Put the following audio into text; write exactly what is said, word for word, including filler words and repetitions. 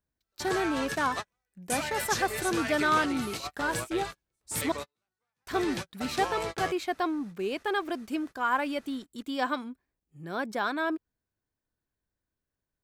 नेता दशसहस्रं जनान् निष्कास्य स्वस्थं द्विशतं प्रतिशतं वेतनवृद्धिं कारयति इति अहं न जानामि।